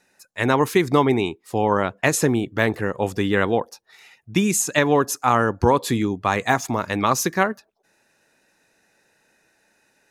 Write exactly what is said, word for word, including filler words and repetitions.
And our fifth nominee for uh, S M E Banker of the Year award. These awards are brought to you by E F M A and MasterCard.